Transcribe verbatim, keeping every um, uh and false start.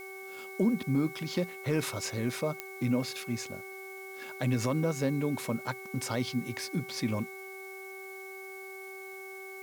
und mögliche Helfershelfer in Ostfriesland. Eine Sondersendung von Aktenzeichen X Y.